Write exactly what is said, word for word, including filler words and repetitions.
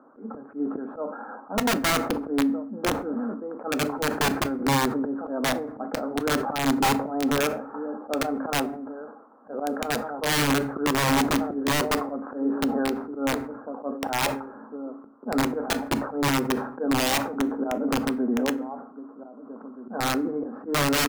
confused here. So I'm going to basically, this is being kind of a core feature of these, and basically have a, like a real-time view playing here. So as I'm kind of, as I'm kind of scrolling it through here, you can see the club face, and here's the club path, and the difference between the spin off, we'll get to that in a different video. Um, you can see that